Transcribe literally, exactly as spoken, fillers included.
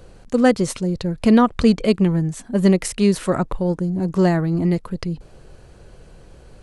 The legislator cannot plead ignorance as an excuse for upholding a glaring iniquity.